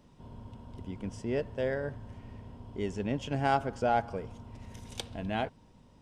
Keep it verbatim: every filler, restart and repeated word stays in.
If you can see it, there is an inch and a half exactly. And that